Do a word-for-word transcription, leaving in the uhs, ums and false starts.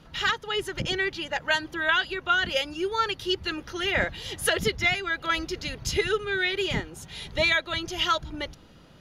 pathways of energy that run throughout your body, and you want to keep them clear. So today we're going to do two meridians. They are going to help